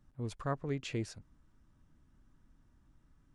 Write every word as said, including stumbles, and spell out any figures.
It was properly chastened.